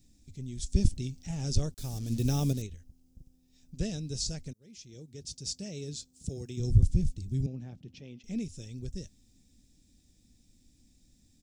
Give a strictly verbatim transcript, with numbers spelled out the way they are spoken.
We can use fifty as our common denominator. Then the second ratio gets to stay as forty over fifty. We won't have to change anything with it.